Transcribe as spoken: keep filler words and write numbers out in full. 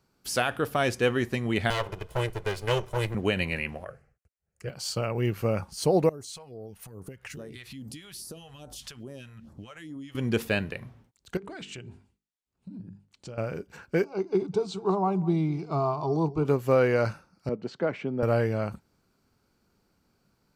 sacrificed everything we have to the point that there's no point in winning anymore. Yes, uh, we've uh, sold our soul for victory. Like, if you do so much to win, what are you even defending? It's a good question. Hmm. Uh, it, it does remind me uh, a little bit of a, uh, a discussion that I uh,